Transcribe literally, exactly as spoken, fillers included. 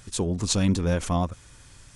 It's all the same to their father.